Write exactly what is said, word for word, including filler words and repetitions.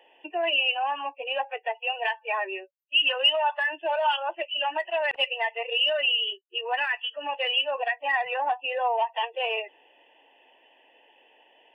Y no hemos tenido afectación, gracias a Dios. Sí, yo vivo a tan solo a doce kilómetros de Pinar del Río y, y bueno, aquí como te digo, gracias a Dios ha sido bastante